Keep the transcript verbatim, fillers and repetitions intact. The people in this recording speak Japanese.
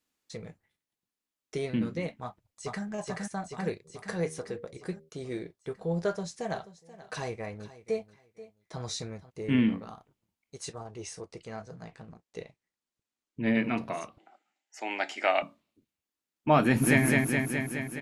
しむっていうので、まあ、時間がたくさんある、いっかげつ例えば行くっていう旅行だとしたら、海外に行って楽しむっていうのが一番理想的なんじゃないかなってね、なんかそんな気が、まあ全然全然全然全然